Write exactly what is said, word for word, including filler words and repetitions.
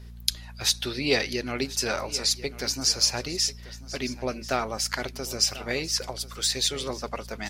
Estudia i analitza els aspectes necessaris per implantar les cartes de serveis als processos del Departament.